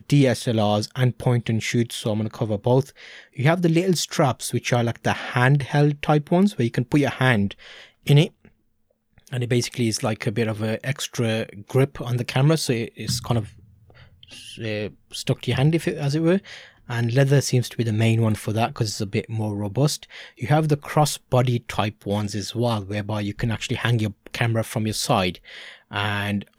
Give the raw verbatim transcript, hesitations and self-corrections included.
D S L Rs and point and shoots, so I'm going to cover both. You have the little straps, which are like the handheld type ones, where you can put your hand in it, and it basically is like a bit of an extra grip on the camera, so it's kind of uh, stuck to your hand, if it, as it were. And leather seems to be the main one for that, because it's a bit more robust. You have the crossbody type ones as well, whereby you can actually hang your camera from your side. And